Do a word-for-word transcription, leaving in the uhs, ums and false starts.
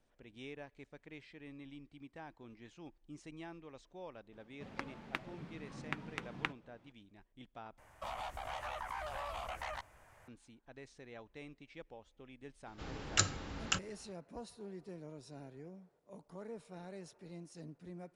Preghiera che fa crescere nell'intimità con Gesù, insegnando la scuola della Vergine a compiere sempre la volontà divina. Il Papa, anzi, ad essere autentici apostoli del Santo Rosario. Per essere apostoli del Rosario occorre fare esperienza in prima